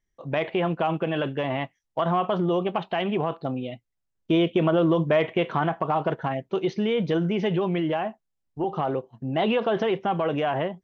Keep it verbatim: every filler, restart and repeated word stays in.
बैठ के हम काम करने लग गए हैं, और हमारे पास लोगों के पास टाइम की बहुत कमी है कि कि मतलब लोग बैठ के खाना पका कर खाएं, तो इसलिए जल्दी से जो मिल जाए वो खा लो। मैगी का कल्चर इतना बढ़ गया है